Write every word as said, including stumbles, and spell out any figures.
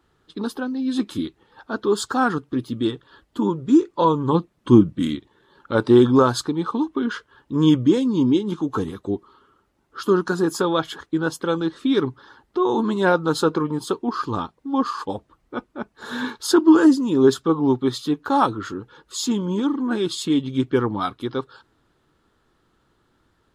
иностранные языки, а то скажут при тебе «to be or not to be», а ты глазками хлопаешь ни бе, ни ме, ни кукареку. Что же касается ваших иностранных фирм, то у меня одна сотрудница ушла в шоп. Соблазнилась по глупости. Как же, всемирная сеть гипермаркетов.